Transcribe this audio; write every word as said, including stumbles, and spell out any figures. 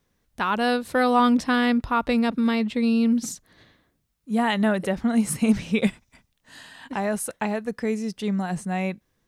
thought of for a long time popping up in my dreams. Yeah, no, definitely same here. I also I had the craziest dream last night.